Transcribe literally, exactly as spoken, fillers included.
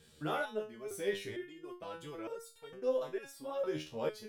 ઉનાળાના દિવસે શેરડીનો તાજો રસ ઠંડો અને સ્વાદિષ્ટ હોય છે.